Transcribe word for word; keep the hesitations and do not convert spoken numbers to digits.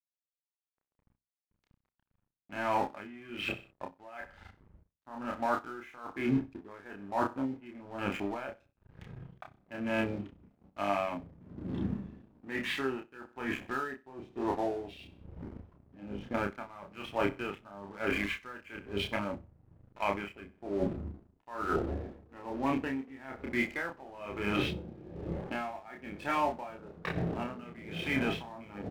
Now I use a black permanent marker, Sharpie, to go ahead and mark them even when it's wet. And then uh, make sure that they're placed very close to the holes. And it's going to come out just like this. Now as you stretch it, it's going to obviously pull harder. Now the one thing that you have to be careful of is, now I can tell by the, I don't know if you can see this on